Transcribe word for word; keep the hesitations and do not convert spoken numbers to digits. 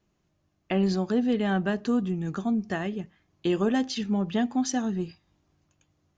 Elles ont révélé un bateau d'une grande taille et relativement bien conservé.